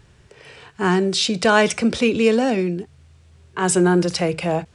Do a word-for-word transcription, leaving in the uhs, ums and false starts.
And she died completely alone. As an undertaker,